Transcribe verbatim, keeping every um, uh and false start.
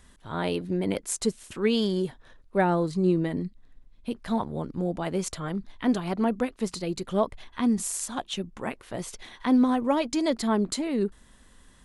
Five minutes to three, growled Newman. It can't want more by this time, and I had my breakfast at eight o'clock, and such a breakfast, and my right dinner time too.